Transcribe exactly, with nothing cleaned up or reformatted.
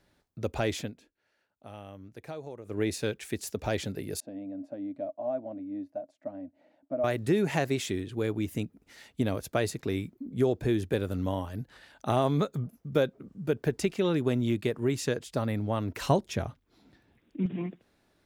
the patient, um, the cohort of the research fits the patient that you're seeing, and so you go, I want to use that strain. But I do have issues where we think, you know, it's basically your poo's better than mine. Um, but but particularly when you get research done in one culture, mm-hmm.